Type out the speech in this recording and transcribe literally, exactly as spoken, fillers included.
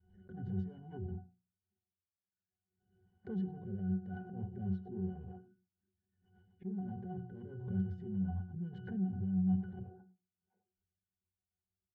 Katsotaan ihan hyvä. Tosi mukavaa, että olet taas kuulolla. Jumala tahtoo rohkaista sinua myös Kanadan matkalla.